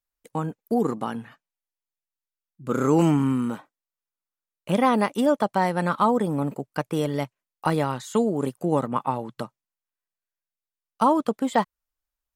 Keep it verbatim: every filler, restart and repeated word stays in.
on Urban. Brum! Eräänä iltapäivänä auringonkukkatielle ajaa suuri kuorma-auto. Auto pysähtyy